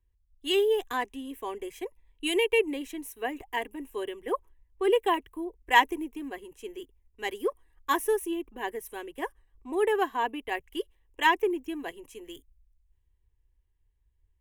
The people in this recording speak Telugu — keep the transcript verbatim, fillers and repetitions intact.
AARDE foundation United nations world urban ఫోరమ్లో పులికాట్కు ప్రాతినిధ్యం వహించింది మరియు అసోసియేట్ భాగస్వామిగా మూడవ హాబిటాట్కి ప్రాతినిధ్యం వహించింది.